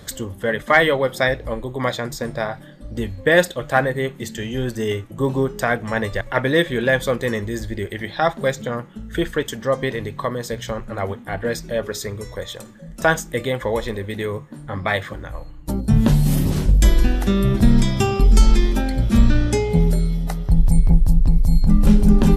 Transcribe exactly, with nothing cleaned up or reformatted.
To verify your website on Google Merchant Center, the best alternative is to use the Google Tag Manager. I believe you learned something in this video. If you have questions, feel free to drop it in the comment section and I will address every single question. Thanks again for watching the video and bye for now.